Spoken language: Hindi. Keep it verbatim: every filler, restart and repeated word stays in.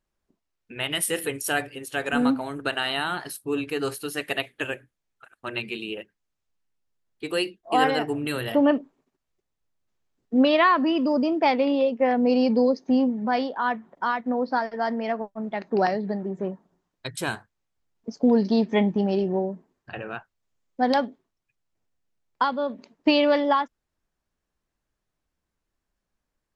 मैंने सिर्फ इंस्टा इंस्टाग्राम हम्म। अकाउंट बनाया स्कूल के दोस्तों से कनेक्ट होने के लिए, कि कोई इधर और उधर घूमने हो जाए। तुम्हें, मेरा अभी दो दिन पहले ही एक अ, मेरी दोस्त थी भाई, आठ आठ नौ साल बाद मेरा कांटेक्ट हुआ है उस बंदी से। अच्छा। स्कूल की फ्रेंड थी मेरी वो। अरे वाह। मतलब अब फेयरवेल लास्ट